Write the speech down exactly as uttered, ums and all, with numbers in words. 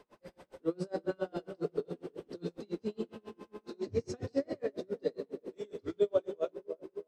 रोजाना तुलती थी, ये सच है या झूठ है? झूठने वाली बात